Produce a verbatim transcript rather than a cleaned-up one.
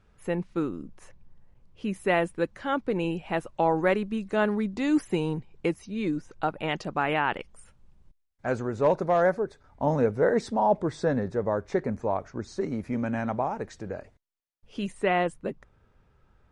Foods. He says the company has already begun reducing its use of antibiotics. As a result of our efforts, only a very small percentage of our chicken flocks receive human antibiotics today. He says the